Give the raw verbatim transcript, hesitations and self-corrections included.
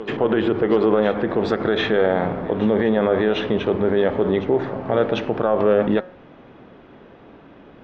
Podejść do tego zadania tylko w zakresie odnowienia nawierzchni czy odnowienia chodników, ale też poprawy